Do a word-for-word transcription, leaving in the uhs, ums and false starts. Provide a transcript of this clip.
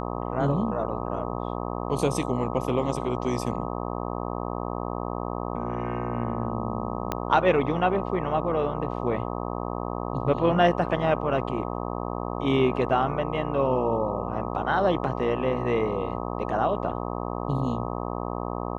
Raros, raros, raros. O sea, así como el pastelón ese que te estoy diciendo. Mm, a ver, yo una vez fui, no me acuerdo dónde fue. Fue por una de estas cañas de por aquí. Y que estaban vendiendo empanadas y pasteles de, de caraota. Ujú.